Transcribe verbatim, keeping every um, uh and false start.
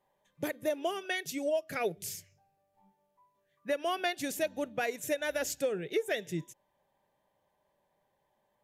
But the moment you walk out, the moment you say goodbye, it's another story, isn't it?